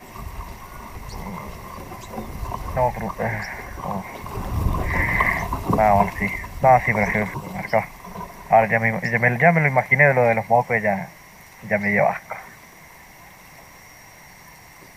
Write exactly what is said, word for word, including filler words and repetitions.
No, pero... Eh, oh. Nada, sí. No, sí, pero sí, el supermercado. Ahora ya me, ya, me, ya me lo imaginé de lo de los mocos y ya, ya me dio asco.